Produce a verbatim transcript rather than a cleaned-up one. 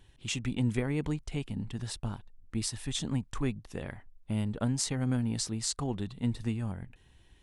he should be invariably taken to the spot, be sufficiently twigged there, and unceremoniously scolded into the yard.